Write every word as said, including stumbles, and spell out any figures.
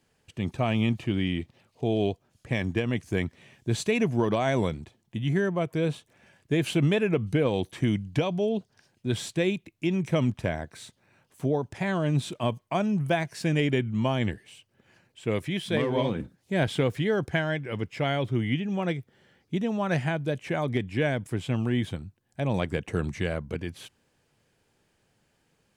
tying into the whole pandemic thing. The state of Rhode Island, did you hear about this? They've submitted a bill to double the state income tax for parents of unvaccinated minors. So if you say, oh, well, really? yeah, so if you're a parent of a child who you didn't want to, you didn't want to have that child get jabbed for some reason. I don't like that term jab, but it's